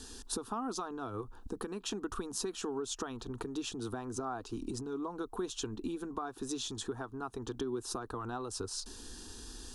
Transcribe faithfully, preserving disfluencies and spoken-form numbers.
So far as I know, the connection between sexual restraint and conditions of anxiety is no longer questioned even by physicians who have nothing to do with psychoanalysis.